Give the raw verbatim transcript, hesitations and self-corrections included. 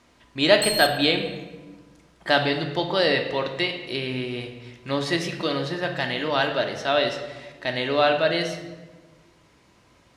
Mira que también, cambiando un poco de deporte, eh, no sé si conoces a Canelo Álvarez, ¿sabes? Canelo Álvarez